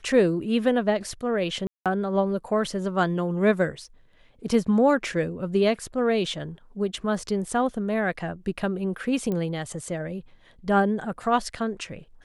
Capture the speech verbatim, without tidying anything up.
true even of exploration done along the courses of unknown rivers. It is more true of the exploration, which must in South America become increasingly necessary, done across country,